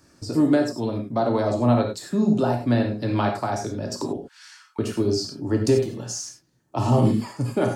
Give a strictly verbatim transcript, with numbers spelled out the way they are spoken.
through med school. And by the way, I was one out of two black men in my class in med school, which was ridiculous. Um,